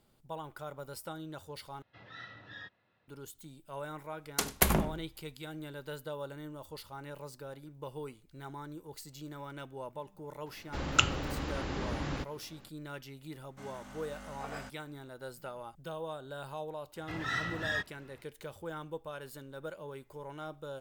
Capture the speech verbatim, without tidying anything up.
بەڵام کاربەدەستانی نەخۆشخانە دروستی ئەویان ڕاگەیان ئەوانەی کە گیانیان لە دەستداوە لە نێو نەخۆشخانەی ڕزگاری بەهۆی نەمانی ئۆکسجینەوە نەبووە بەڵکو ڕەوشیان بووە ڕەوشێکی ناجێگیر هەبووە بۆیە ئەوانە گیانیان لە دەستداوە داوا لە هاوڵاتیان و هەموو لایەکیان دەکرد کە خۆیان بپارێزن لەبەر ئەوەی کۆڕۆنا بە